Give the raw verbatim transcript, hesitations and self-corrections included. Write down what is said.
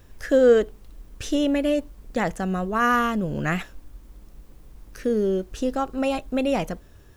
คือพี่ไม่ได้อยากจะมาว่าหนูนะคือพี่ก็ไม่ไม่ได้อยากจะ